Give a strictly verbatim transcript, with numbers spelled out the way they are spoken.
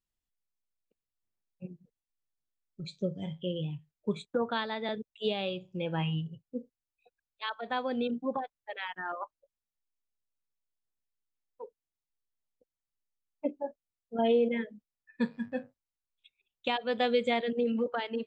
कुछ तो करके गया। कुछ तो काला जादू किया है इसने भाई। क्या पता वो नींबू पानी बना रहा हो। वही ना। क्या पता बेचारा नींबू पानी